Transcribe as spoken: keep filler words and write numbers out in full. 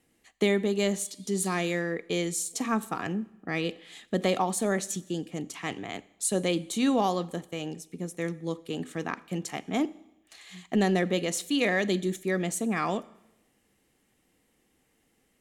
Their biggest desire is to have fun, right? But they also are seeking contentment. So they do all of the things because they're looking for that contentment. And then their biggest fear, they do fear missing out.